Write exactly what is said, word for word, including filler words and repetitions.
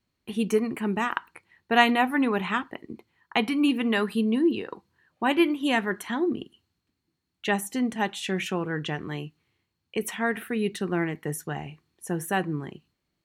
he didn't come back, but I never knew what happened. I didn't even know he knew you. Why didn't he ever tell me?" Justin touched her shoulder gently. "It's hard for you to learn it this way, so suddenly.